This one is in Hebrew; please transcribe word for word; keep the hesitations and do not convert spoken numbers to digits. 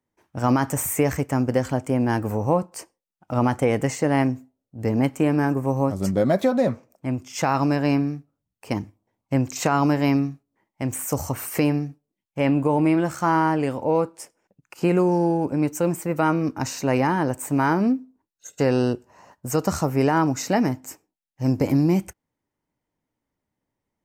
רמת השיח איתם בדרך כלל תהיה מהגבוהות, רמת הידע שלהם באמת תהיה מהגבוהות. אז הם באמת יודעים. הם צ'ארמרים, כן. הם צ'ארמרים, הם סוחפים, הם גורמים לך לראות, כאילו הם יוצרים סביבם אשליה על עצמם, של זאת החבילה המושלמת. הם באמת